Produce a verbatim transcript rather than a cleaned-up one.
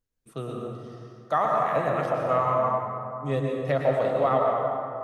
Phương. Có thể là nó không ngon, nhưng theo khẩu vị của ông